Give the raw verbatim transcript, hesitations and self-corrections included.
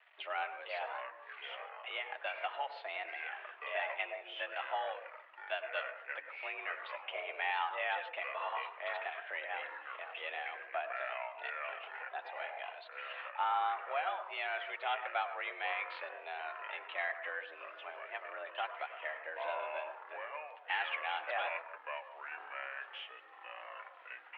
It's run with yeah. Yeah, the, the whole Sandman. Yeah. And then the whole, the, the, the cleaners that came out yeah. just came, oh, yeah. just kind of creepy, yeah. you know, but uh, anyway, that's the way it goes. Uh, well, you know, as we talked about remakes and, uh, and characters, and well, we haven't really talked about characters other than, than astronauts, yeah. but... about remakes and, uh, and